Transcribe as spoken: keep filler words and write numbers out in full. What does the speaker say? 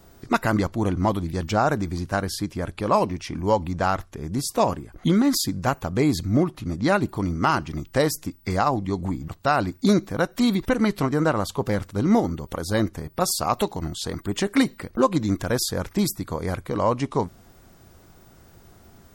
Ma cambia pure il modo di viaggiare e di visitare siti archeologici, luoghi d'arte e di storia. Immensi database multimediali con immagini, testi e audioguide portali interattivi permettono di andare alla scoperta del mondo, presente e passato, con un semplice click. Luoghi di interesse artistico e archeologico